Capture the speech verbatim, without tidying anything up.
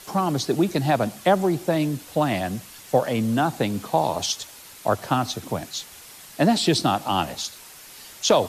promise that we can have an everything plan for a nothing cost or consequence. And that's just not honest. So